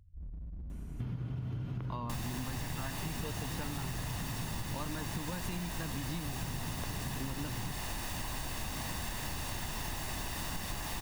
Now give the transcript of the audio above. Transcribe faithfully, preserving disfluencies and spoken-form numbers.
और मुंबई से ट्रैफिक तो सब चलना, और मैं सुबह से ही इतना बिजी हूँ मतलब